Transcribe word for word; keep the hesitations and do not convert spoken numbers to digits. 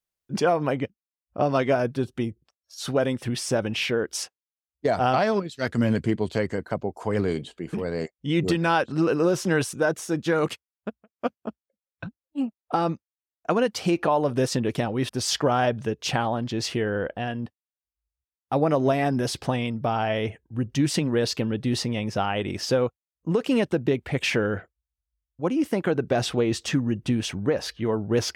Oh my God. Oh my God. Just be sweating through seven shirts. Yeah. Um, I always recommend that people take a couple Quaaludes before they. You do not, l- listeners, that's a joke. um, I want to take all of this into account. We've described the challenges here, and I want to land this plane by reducing risk and reducing anxiety. So looking at the big picture, what do you think are the best ways to reduce risk, your risk